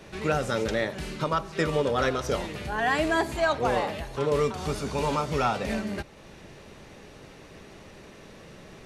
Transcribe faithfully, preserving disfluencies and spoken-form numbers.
倉橋さんがねハマってるもの笑いますよ。笑いますよこれ、うん、このルックス、このマフラーで。